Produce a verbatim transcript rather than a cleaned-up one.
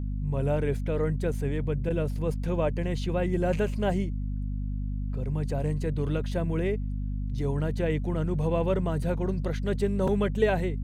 मला रेस्टॉरंटच्या सेवेबद्दल अस्वस्थ वाटण्याशिवाय इलाजच नाही. कर्मचाऱ्यांच्या दुर्लक्षामुळे जेवणाच्या एकूण अनुभवावर माझ्याकडून प्रश्नचिन्ह उमटले आहे.